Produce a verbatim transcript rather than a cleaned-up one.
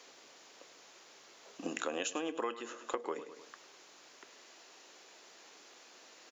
Конечно, не против. Какой?